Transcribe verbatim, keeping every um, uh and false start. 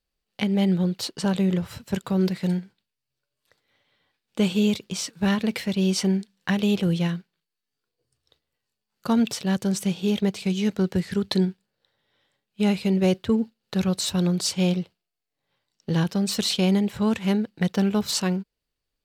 en mijn mond zal uw lof verkondigen. De Heer is waarlijk verrezen, Alleluia. Komt, laat ons de Heer met gejubel begroeten. Juichen wij toe, de rots van ons heil. Laat ons verschijnen voor hem met een lofzang.